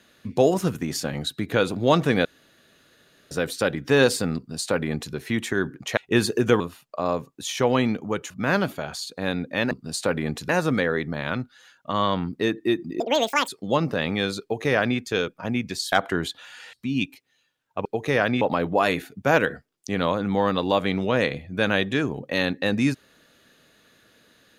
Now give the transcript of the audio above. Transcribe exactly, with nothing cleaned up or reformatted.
both of these things, because one thing that, as I've studied this and study into the future, is the of, of showing what manifests and and study into as a married man. Um, it it, it really reflects. One thing is, okay, I need to I need to chapters speak about, okay, I need about my wife better, you know, and more in a loving way than I do, and and these